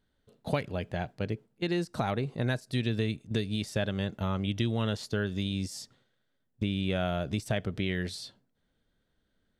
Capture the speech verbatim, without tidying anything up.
quite like that, but it, it is cloudy, and that's due to the the yeast sediment. Um, you do want to stir these the uh, these type of beers